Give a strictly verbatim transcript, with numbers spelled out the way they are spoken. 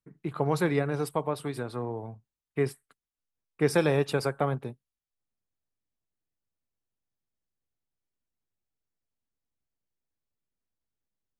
¿Y cómo serían esas papas suizas o qué es, qué se le echa exactamente?